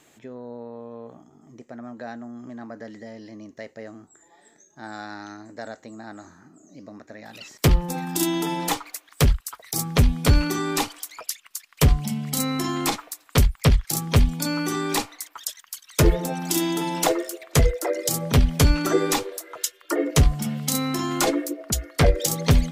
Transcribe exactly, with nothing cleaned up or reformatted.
medyo hindi pa naman ganong minamadali dahil hinintay pa yung uh, darating na ano, ibang materyales.